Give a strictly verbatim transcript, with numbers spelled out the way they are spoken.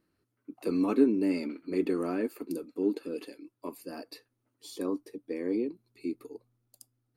The modern name may derive from the bull totem of that Celtiberian people.